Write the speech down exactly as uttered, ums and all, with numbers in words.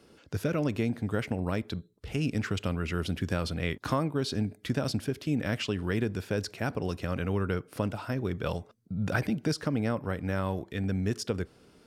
The Fed only gained congressional right to pay interest on reserves in two thousand eight. Congress in two thousand fifteen actually raided the Fed's capital account in order to fund a highway bill. I think this coming out right now in the midst of the